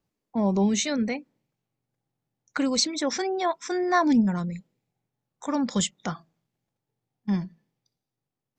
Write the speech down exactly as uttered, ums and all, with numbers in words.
어, 너무 쉬운데? 그리고 심지어 훈녀, 훈남훈녀라며. 그럼 더 쉽다. 응.